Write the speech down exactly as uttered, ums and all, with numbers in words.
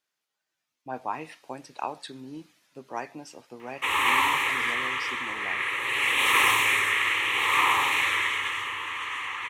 My wife pointed out to me the brightness of the red, green and yellow signal light.